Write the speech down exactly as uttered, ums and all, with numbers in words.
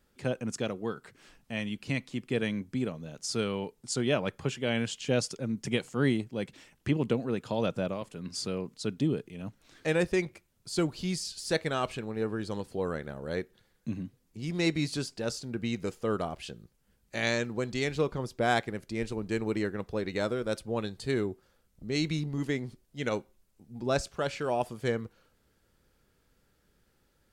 cut and it's got to work, and you can't keep getting beat on that. So so yeah, like push a guy in his chest and to get free, like people don't really call that that often. So so do it, you know. And I think so. He's second option whenever he's on the floor right now, right? Mm-hmm. He maybe is just destined to be the third option. And when D'Angelo comes back, and if D'Angelo and Dinwiddie are going to play together, that's one and two. Maybe moving, you know, less pressure off of him.